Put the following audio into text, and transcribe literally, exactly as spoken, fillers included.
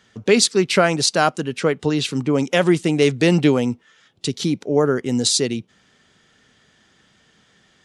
basically trying to stop the Detroit police from doing everything they've been doing to keep order in the city.